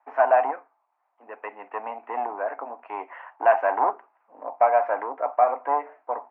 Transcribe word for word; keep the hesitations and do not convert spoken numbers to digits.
salario, independientemente del lugar, como que la salud, uno paga salud aparte por